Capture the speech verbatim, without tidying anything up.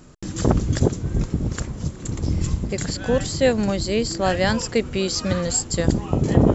экскурсия в музей славянской письменности